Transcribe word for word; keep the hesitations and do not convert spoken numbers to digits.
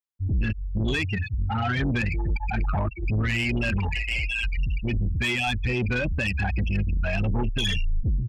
The slickest R and B across three levels, with V I P birthday packages available too.